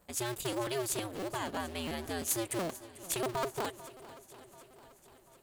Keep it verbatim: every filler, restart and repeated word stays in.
将提供六千五百万美元的资助，其中包括